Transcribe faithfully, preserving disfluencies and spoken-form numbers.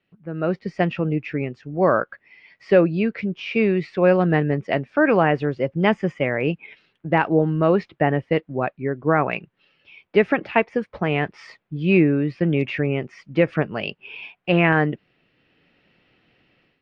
the most essential nutrients work. So you can choose soil amendments and fertilizers, if necessary, that will most benefit what you're growing. Different types of plants use the nutrients differently. And